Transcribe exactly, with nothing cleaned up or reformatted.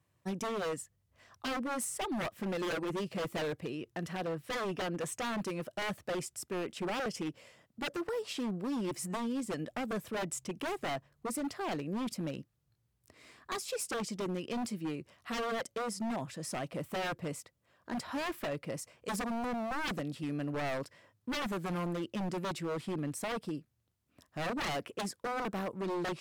ideas. I was somewhat familiar with ecotherapy and had a vague understanding of earth-based spirituality, but the way she weaves these and other threads together was entirely new to me. As she stated in the interview, Harriet is not a psychotherapist, and her focus is on the more than human world, rather than on the individual human psyche. Her work is all about relationship